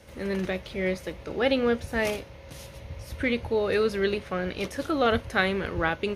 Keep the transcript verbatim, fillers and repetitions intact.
And then back here is like the wedding website. It's pretty cool. It was really fun. It took a lot of time wrapping